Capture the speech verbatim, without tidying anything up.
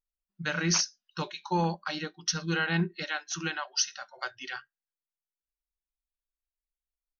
Berriz, tokiko aire-kutsaduraren erantzule nagusietako bat dira.